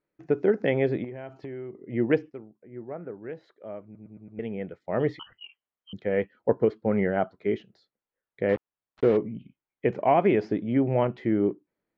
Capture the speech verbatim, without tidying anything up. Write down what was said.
The third thing is that you have to you risk the you run the risk of getting into pharmacy, okay, or postponing your applications, okay. So it's obvious that you want to